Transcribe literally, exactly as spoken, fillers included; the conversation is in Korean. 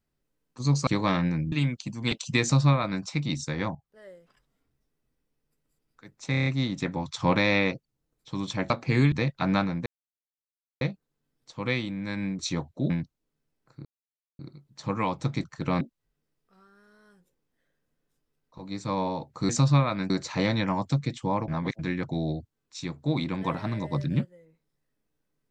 부석사 기억 안 나는 림 기둥의 기대 서서라는 책이 있어요. 네. 그 책이 이제 뭐 절에 저도 잘 딱 배울 때 안 나는데 절에 있는 지였고 음, 그, 그 절을 어떻게 그런 아, 거기서 그 서서라는 그 자연이랑 어떻게 조화로 만들려고 지었고 이런 걸 하는 거거든요. 네네네네.